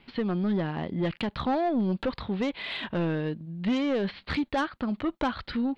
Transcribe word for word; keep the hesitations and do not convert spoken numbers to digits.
C'est maintenant il y a, il y a quatre ans où on peut retrouver euh, des street art un peu partout.